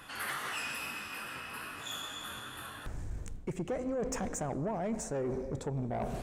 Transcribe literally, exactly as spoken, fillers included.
If you get your attacks out wide, so we're talking about